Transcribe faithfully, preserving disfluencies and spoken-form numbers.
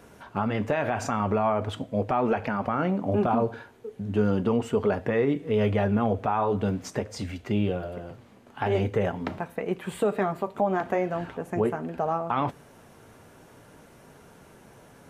En même temps, rassembleur, parce qu'on parle de la campagne, on mm-hmm. parle d'un don sur la paye et également on parle d'une petite activité euh, à l'interne. Parfait. Et tout ça fait en sorte qu'on atteint donc le cinq cent mille dollars. Oui.